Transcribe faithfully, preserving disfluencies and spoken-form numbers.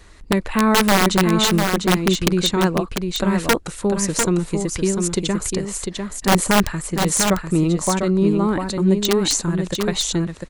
No power of imagination could make me pity Shylock, but I felt the force of some of his appeals to justice, and some passages struck me in quite a new light on the Jewish side of the question.